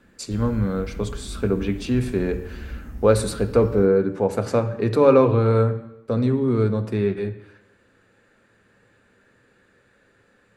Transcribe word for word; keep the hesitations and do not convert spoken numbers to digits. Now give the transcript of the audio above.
Maximum, euh, je pense que ce serait l'objectif et ouais, ce serait top euh, de pouvoir faire ça. Et toi alors, euh, t'en es où euh, dans tes,